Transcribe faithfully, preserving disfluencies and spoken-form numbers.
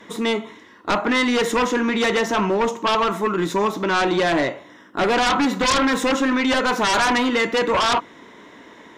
उसने अपने लिए सोशल मीडिया जैसा मोस्ट पावरफुल रिसोर्स बना लिया है। अगर आप इस दौर में सोशल मीडिया का सहारा नहीं लेते तो आप